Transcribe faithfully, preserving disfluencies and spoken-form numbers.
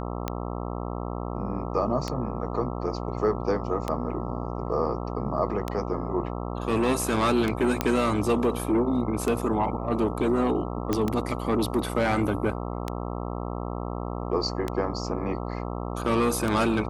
إمم، ده أنا أصلًا account spotify بتاعي مش عارف أعمله، ما تبقى تبقى أمّا أقابلك كده تعمله لي. خلاص يا معلم، كده كده هنظبط في يوم نسافر مع بعض وكده، وأظبط لك حوار سبوتيفاي عندك ده. خلاص كده كده مستنيك. خلاص يا معلم.